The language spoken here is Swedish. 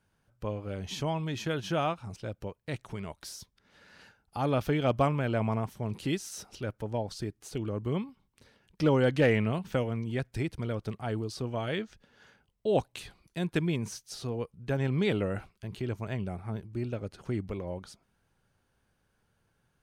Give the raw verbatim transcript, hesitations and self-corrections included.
Jean-Michel Jarre, han släpper Equinox. Alla fyra bandmedlemmarna från Kiss släpper var sitt soloalbum. Gloria Gaynor får en jättehit med låten I Will Survive. Och inte minst så Daniel Miller, en kille från England, han bildar ett skivbolag